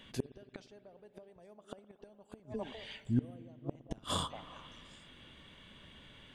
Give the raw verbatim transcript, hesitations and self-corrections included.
זה יותר קשה בהרבה דברים, היום החיים יותר נוחים. לא היה מתח.